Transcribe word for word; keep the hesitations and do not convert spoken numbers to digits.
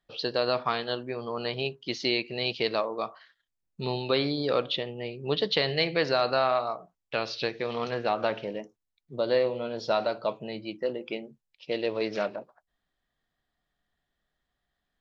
सबसे ज्यादा फाइनल भी उन्होंने ही, किसी एक ने ही खेला होगा। मुंबई और चेन्नई, मुझे चेन्नई पे ज्यादा ट्रस्ट है कि उन्होंने ज्यादा खेले। भले उन्होंने ज्यादा कप नहीं जीते, लेकिन खेले वही ज्यादा।